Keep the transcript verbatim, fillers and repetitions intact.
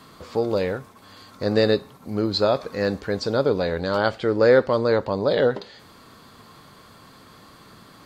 a full layer, and then it moves up and prints another layer. Now after layer upon layer upon layer,